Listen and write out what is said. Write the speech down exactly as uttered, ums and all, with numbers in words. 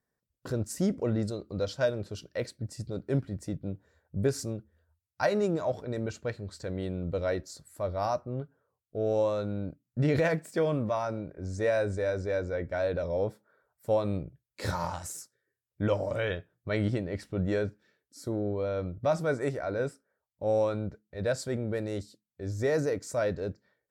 Prinzip oder diese Unterscheidung zwischen expliziten und impliziten Wissen einigen auch in den Besprechungsterminen bereits verraten und die Reaktionen waren sehr, sehr, sehr, sehr geil darauf. Von krass, lol, mein Gehirn explodiert zu ähm, was weiß ich alles. Und deswegen bin ich sehr, sehr excited